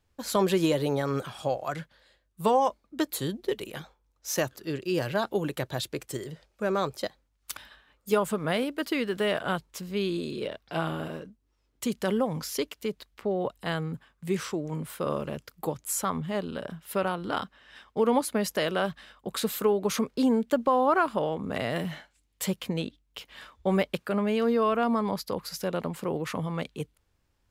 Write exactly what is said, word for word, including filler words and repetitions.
som regeringen har. Vad betyder det sett ur era olika perspektiv? Börja med Antje. Ja, för mig betyder det att vi äh, tittar långsiktigt på en vision för ett gott samhälle för alla. Och då måste man ju ställa också frågor som inte bara har med teknik och med ekonomi att göra. Man måste också ställa de frågor som har med